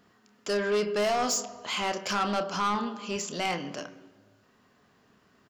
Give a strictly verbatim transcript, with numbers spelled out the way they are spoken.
The rebels had come upon his land.